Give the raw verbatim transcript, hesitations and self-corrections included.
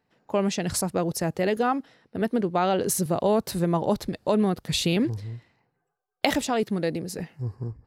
כל מה שנחשף בערוצי הטלגרם, באמת מדובר על זוועות ומראות מאוד מאוד קשים. איך אפשר להתמודד עם זה?